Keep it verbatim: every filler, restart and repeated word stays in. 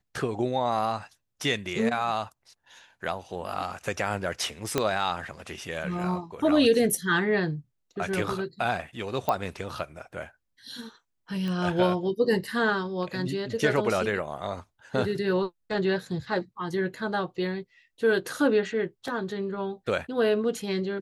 特工啊、间谍嗯，啊，然后啊再加上点儿情色呀什么这些，然后哦，会不然后会有点残忍？就啊挺狠，是会不会看？哎，有的画面挺狠的，对，哎呀，我我不敢看，我感你你觉这接受不了这个东西，种啊，对对对，我感觉很害怕，就是看到别人，就是特别是战争中，对因为目前就是